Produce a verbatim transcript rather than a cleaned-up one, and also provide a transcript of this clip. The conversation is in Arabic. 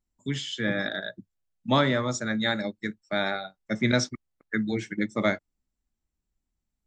فيهوش آه، ميه مثلا يعني او كده ف... ففي ناس ما بتحبوش في الاير فراير.